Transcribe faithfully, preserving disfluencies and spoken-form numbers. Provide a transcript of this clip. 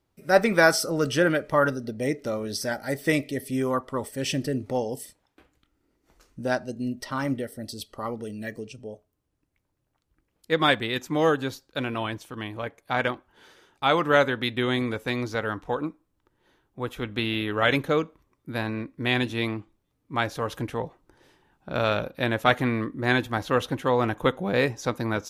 I think that's a legitimate part of the debate, though, is that I think if you are proficient in both, that the time difference is probably negligible. It might be. It's more just an annoyance for me. Like, I don't, I would rather be doing the things that are important, which would be writing code, than managing my source control. Uh, and if I can manage my source control in a quick way, something that's